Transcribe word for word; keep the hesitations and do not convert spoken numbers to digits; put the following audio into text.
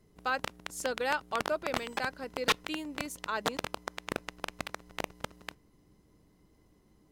पात सगळ्या ऑटो पेमेंटां खातीर तीन दीस आदीं